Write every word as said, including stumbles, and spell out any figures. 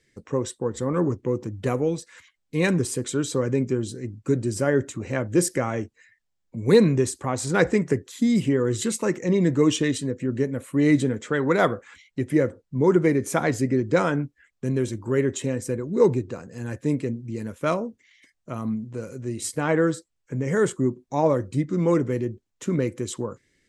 a pro sports owner with both the Devils and the Sixers. So I think there's a good desire to have this guy win this process. And I think the key here is just like any negotiation, if you're getting a free agent, a trade, whatever, if you have motivated sides to get it done, then there's a greater chance that it will get done. And I think in the N F L, um, the, the Snyders and the Harris Group all are deeply motivated to make this work.